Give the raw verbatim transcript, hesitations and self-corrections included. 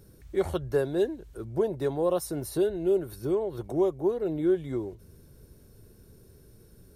Ixeddamen wwin-d imuras-nsen n unebdu deg waggur n yulyu.